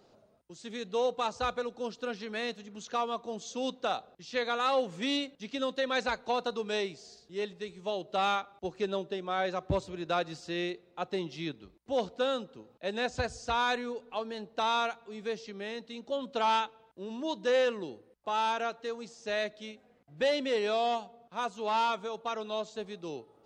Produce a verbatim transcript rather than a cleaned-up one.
O servidor passar pelo constrangimento de buscar uma consulta e chegar lá a ouvir de que não tem mais a cota do mês e ele tem que voltar porque não tem mais a possibilidade de ser atendido. Portanto, é necessário aumentar o investimento e encontrar um modelo para ter um I S E C bem melhor, razoável para o nosso servidor.